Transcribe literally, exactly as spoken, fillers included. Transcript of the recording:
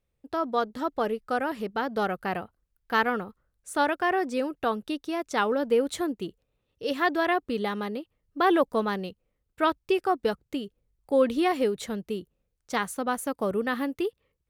ବଦ୍ଧପରିକର ହେବା ଦରକାର, କାରଣ ସରକାର ଯେଉଁ ଟଙ୍କିକିଆ ଚାଉଳ ଦେଉଛନ୍ତି, ଏହାଦ୍ୱାରା ପିଲାମାନେ ବା ଲୋକମାନେ ପ୍ରତ୍ୟେକ ବ୍ୟକ୍ତି କୋଢ଼ିଆ ହେଉଛନ୍ତି, ଚାଷବାସ କରୁନାହାନ୍ତି,